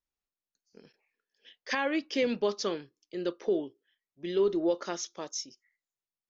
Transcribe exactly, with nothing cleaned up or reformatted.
Carey came bottom in the poll, below the Workers' Party.